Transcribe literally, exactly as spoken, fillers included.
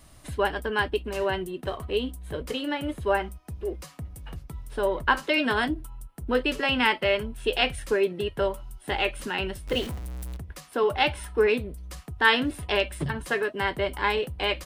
one, automatic may one dito, okay? So, three minus one, two. So, after nun, multiply natin si x squared dito sa x minus three. So, x squared times x, ang sagot natin ay x